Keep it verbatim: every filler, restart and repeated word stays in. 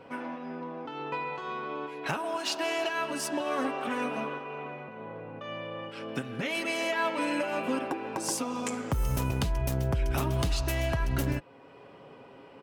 I wish that I was more clever, then maybe our love would soar. I wish that I could